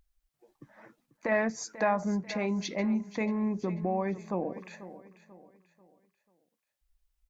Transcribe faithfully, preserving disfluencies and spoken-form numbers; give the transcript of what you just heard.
This doesn't change anything the boy thought.